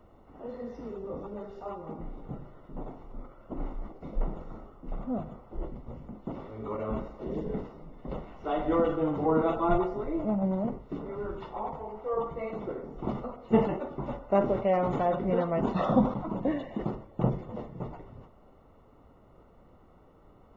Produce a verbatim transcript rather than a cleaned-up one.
I can see you've got no sun on. Huh. We can go downstairs. Side door has been boarded up, obviously. Mm-hmm. We were awful thorough dancers. That's okay, I'm a bad cleaner myself.